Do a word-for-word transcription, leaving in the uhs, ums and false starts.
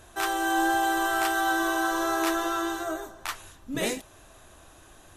Make